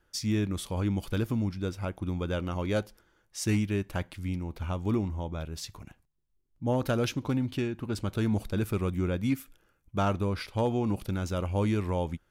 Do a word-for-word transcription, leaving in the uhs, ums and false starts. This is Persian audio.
سی نسخه های مختلف موجود از هر کدوم و در نهایت سیر تکوین و تحول اونها بررسی کنه. ما تلاش میکنیم که تو قسمت‌های مختلف رادیو ردیف برداشت‌ها و نقطه نظرهای راوی